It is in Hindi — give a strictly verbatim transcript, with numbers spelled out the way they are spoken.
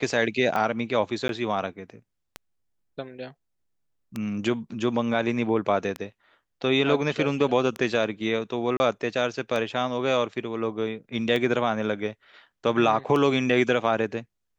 के साइड के आर्मी के ऑफिसर्स ही वहां रखे थे। समझा। हम्म, जो जो बंगाली नहीं बोल पाते थे। तो ये लोग ने अच्छा फिर उन पे अच्छा। बहुत अत्याचार किए, तो वो लोग अत्याचार से परेशान हो गए और फिर वो लोग इंडिया की तरफ आने लगे। तो अब हम्म। लाखों लोग इंडिया की तरफ आ रहे थे।